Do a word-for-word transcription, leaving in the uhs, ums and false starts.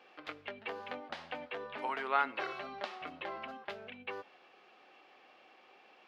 Audiolander.